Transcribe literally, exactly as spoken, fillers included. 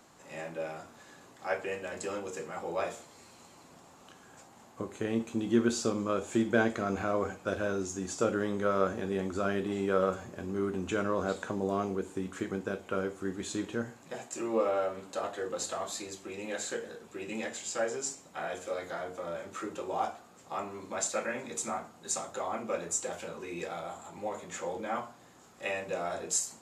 and uh, I've been uh, dealing with it my whole life. Okay, can you give us some uh, feedback on how that has the stuttering uh, and the anxiety uh, and mood in general have come along with the treatment that uh, we've received here? Yeah, through um, Doctor Bostomsky's breathing, ex breathing exercises, I feel like I've uh, improved a lot on my stuttering. It's not, it's not gone, but it's definitely uh, more controlled now, and uh, it's